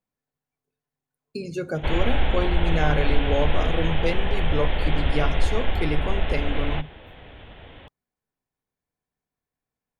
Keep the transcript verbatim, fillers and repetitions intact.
Il giocatore può eliminare le uova rompendo i blocchi di ghiaccio che le contengono.